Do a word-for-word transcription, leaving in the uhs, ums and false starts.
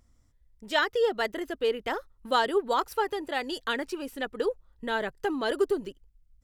జాతీయ భద్రత పేరిట వారు వాక్ స్వాతంత్య్రాన్ని అణచివేసినప్పుడు నా రక్తం మరుగుతుంది.